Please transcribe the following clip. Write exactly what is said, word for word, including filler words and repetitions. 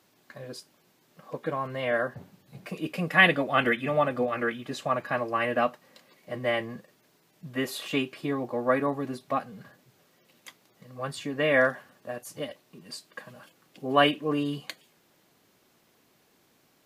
kind of just hook it on there. It can, it can kind of go under it. You don't want to go under it. You just want to kind of line it up, and then this shape here will go right over this button. And once you're there, that's it. You just kind of lightly